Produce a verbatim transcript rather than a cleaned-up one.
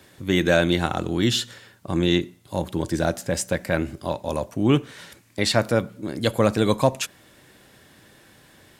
védelmi háló is, ami automatizált teszteken alapul, és hát gyakorlatilag a kapcsolat